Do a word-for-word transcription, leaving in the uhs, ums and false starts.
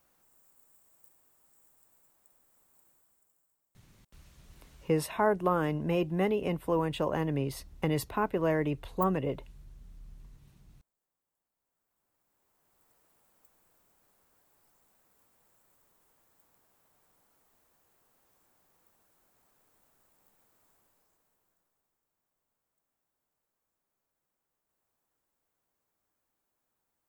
His hard line made many influential enemies, and his popularity plummeted.